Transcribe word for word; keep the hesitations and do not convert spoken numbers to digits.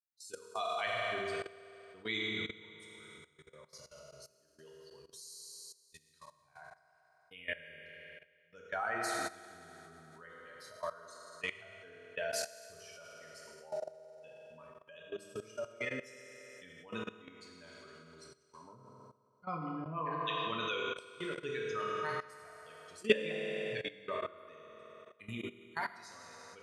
So uh, I there's a, the way you know, they're all set up is that you're real close in compact, and the guys who live in the room right next to ours, they have their desk pushed up against the wall that my bed was pushed up against, and one of the dudes in that room was a drummer. Oh no! Like one of those, you know, like a drum practice, like just yeah, yeah. heavy drum thing, and he would practice on it, but